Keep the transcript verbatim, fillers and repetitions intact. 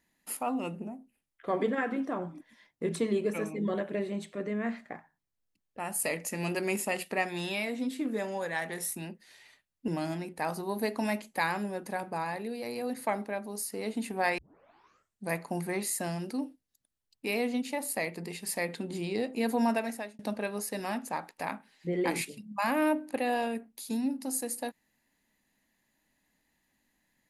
falando, né? Combinado, então. Eu te ligo essa Pronto. semana pra gente poder marcar. Tá certo. Você manda mensagem pra mim e a gente vê um horário assim, mano e tal. Eu vou ver como é que tá no meu trabalho e aí eu informo pra você. A gente vai, vai conversando e aí a gente acerta, deixa certo um dia e eu vou mandar mensagem então pra você no WhatsApp, tá? Acho Beleza. que lá pra quinta ou sexta